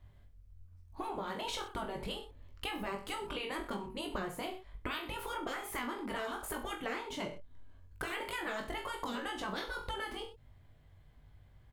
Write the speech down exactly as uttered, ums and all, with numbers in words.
હું માની શકતો નથી કે વેક્યુમ ક્લીનર કંપની પાસે ટ્વેન્ટી ફોર બાય સેવન ગ્રાહક સપોર્ટ લાઇન છે, કારણ કે રાત્રે કોઈ કોલનો જવાબ આપતો નથી.